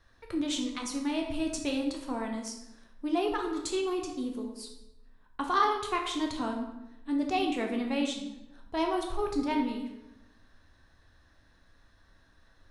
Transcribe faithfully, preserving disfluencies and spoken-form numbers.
Condition as we may appear to be unto foreigners, we labour under two mighty evils, a violent faction at home, and the danger of an invasion by a most potent enemy.